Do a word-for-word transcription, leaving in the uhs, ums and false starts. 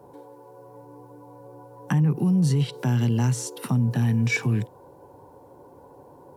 Eine unsichtbare Last von deinen Schultern.